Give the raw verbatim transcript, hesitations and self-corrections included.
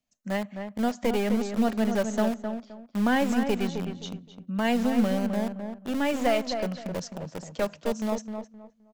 né? Nós teremos uma organização mais inteligente, mais humana e mais ética, no fim das contas, que é o que todos nós